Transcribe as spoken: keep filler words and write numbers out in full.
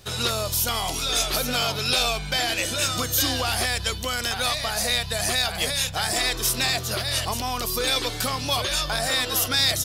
Love song, another love baddie. With you I had to run it up, I had to have you, I had to snatch her. I'm on a forever come up, I had to smash.